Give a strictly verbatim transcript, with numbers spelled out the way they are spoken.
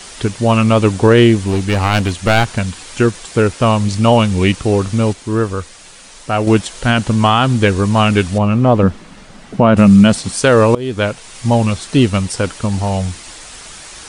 looked at one another gravely behind his back and jerked their thumbs knowingly toward Milk River, by which pantomime they reminded one another, quite unnecessarily, that Mona Stevens had come home.